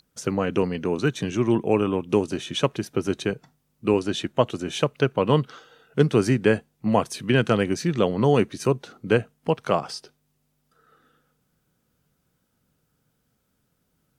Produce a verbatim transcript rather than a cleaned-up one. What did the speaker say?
șase mai două mii douăzeci, în jurul orelor douăzeci și șaptesprezece, douăzeci și patruzeci și șapte, pardon, într-o zi de marți. Bine te-am regăsit la un nou episod de podcast.